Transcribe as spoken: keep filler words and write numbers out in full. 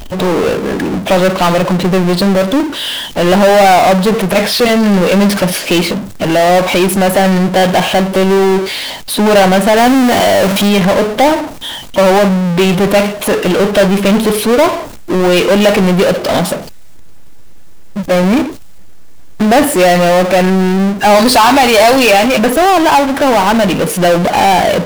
project على computer vision برضو اللي هو object detection و image classification اللي هو بحيث مثلا انت دخلت له صورة مثلا فيها قطة فهو بيديتكت القطة دي فين في الصورة ويقول لك ان دي قطة مثلا فاهمني. بس يعني هو كان هو مش عملي قوي يعني بس هو لا على فكرة هو عملي بس لو بقى